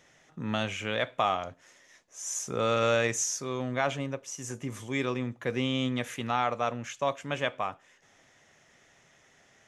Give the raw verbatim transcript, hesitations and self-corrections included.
Mas, é pá, se, se um gajo ainda precisa de evoluir ali um bocadinho, afinar, dar uns toques, mas é pá.